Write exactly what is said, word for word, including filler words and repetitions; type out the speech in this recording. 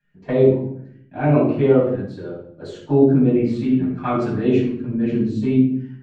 table. I don't care if it's a, a school committee seat, a conservation commission seat,